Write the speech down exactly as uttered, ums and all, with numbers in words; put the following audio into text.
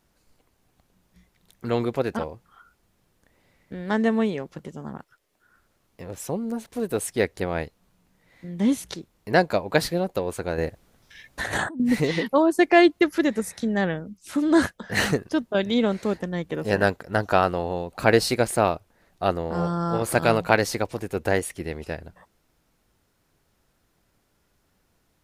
ロングポテト？うん、なんでもいいよ、ポテトなら。いや、そんなポテト好きやっけ、前。うん、大好き。なんかおかしくなった、大阪で。大阪行ってポテト好きになるんそんなちょっと理論通ってないけど、いや、それ。なんか、なんかあのー彼氏がさ、あのー大阪のあ彼氏がポテト大好きでみたいな。